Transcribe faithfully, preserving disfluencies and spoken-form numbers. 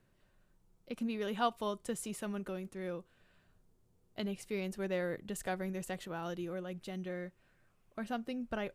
it can be really helpful to see someone going through an experience where they're discovering their sexuality or like gender or something. But I